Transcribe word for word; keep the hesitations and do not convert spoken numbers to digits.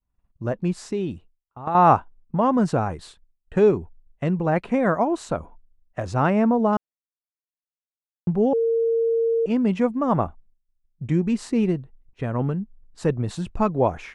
Let me see. Ah, Mama's eyes, too, and black hair also, as I am alive. Boy, image of Mama. Do be seated, gentlemen, said Missus Pugwash.